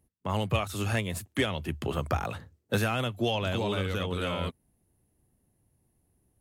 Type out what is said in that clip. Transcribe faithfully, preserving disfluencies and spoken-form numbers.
mä haluan pelastaa sun hengen, sit piano tippuu sen päälle. Ja se aina kuolee. Kuolee joka, joo.